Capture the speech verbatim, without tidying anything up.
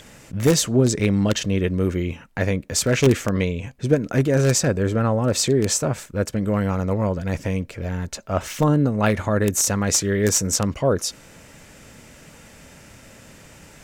This was a much needed movie, I think, especially for me. There's been, like, as I said, there's been a lot of serious stuff that's been going on in the world, and I think that a fun, lighthearted, semi-serious in some parts